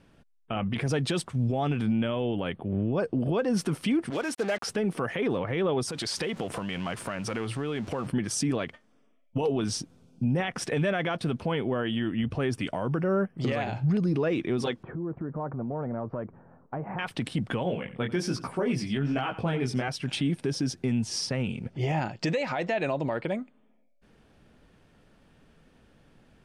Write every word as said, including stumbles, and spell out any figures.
Uh, because I just wanted to know, like, what what is the future? What is the next thing for Halo? Halo was such a staple for me and my friends that it was really important for me to see, like, what was next. And then I got to the point where you you play as the Arbiter. It yeah. was, like, really late. It was, like, two or three o'clock in the morning, and I was like, I have to keep going. Like, this is crazy. You're not playing as Master Chief. This is insane. Yeah. Did they hide that in all the marketing?